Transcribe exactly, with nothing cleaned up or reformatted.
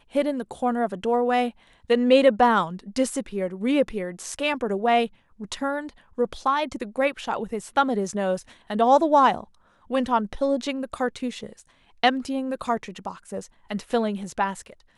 hid in the corner of a doorway, then made a bound, disappeared, reappeared, scampered away, returned, replied to the grape shot with his thumb at his nose, and all the while went on pillaging the cartouches, emptying the cartridge boxes, and filling his basket,